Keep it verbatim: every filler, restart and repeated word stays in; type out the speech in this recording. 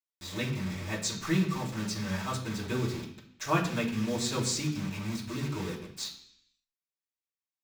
Lincoln, who had supreme confidence in her husband's ability, tried to make him more self-seeking in his political efforts.